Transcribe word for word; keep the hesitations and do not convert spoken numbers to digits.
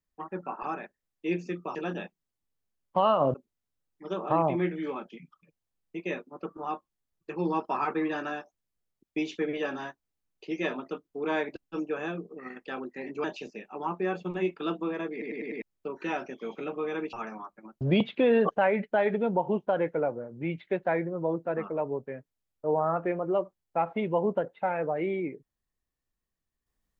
वहाँ पे पहाड़ है, एक से एक पहाड़ चला जाए, हाँ मतलब हाँ अल्टीमेट व्यू आती है। ठीक है, मतलब वहाँ देखो, वहाँ पहाड़ पे भी जाना है, बीच पे भी जाना है। ठीक है, मतलब पूरा एकदम जो है अ, क्या बोलते हैं, जो अच्छे से। अब वहाँ पे यार सुना है कि क्लब वगैरह भी है, तो क्या कहते हो, क्लब वगैरह भी पहाड़ है वहाँ पे मतलब। बीच के साइड साइड में बहुत सारे क्लब है, बीच के साइड में बहुत सारे हाँ क्लब होते हैं, तो वहां पे मतलब काफी बहुत अच्छा है भाई।